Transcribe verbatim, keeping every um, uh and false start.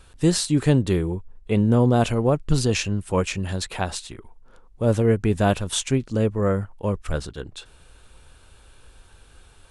This you can do in no matter what position fortune has cast you, whether it be that of street laborer or president.